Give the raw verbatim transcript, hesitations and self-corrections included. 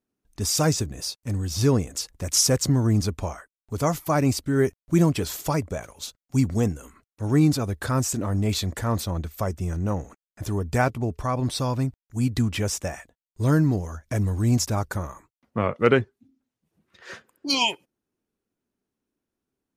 decisiveness, and resilience that sets Marines apart. With our fighting spirit, we don't just fight battles, we win them. Marines are the constant our nation counts on to fight the unknown. And through adaptable problem solving, we do just that. Learn more at marines dot com. All right, ready? Yeah.